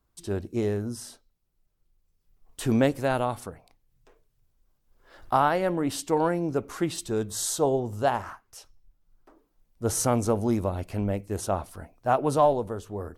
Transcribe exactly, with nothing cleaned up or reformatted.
is to make that offering. I am restoring the priesthood so that the sons of Levi can make this offering. That was Oliver's word.